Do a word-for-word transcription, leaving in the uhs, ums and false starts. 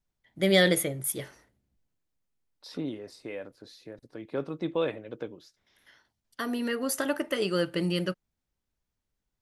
de mi adolescencia. Sí, es cierto, es cierto. ¿Y qué otro tipo de género te gusta? A mí me gusta lo que te digo, dependiendo.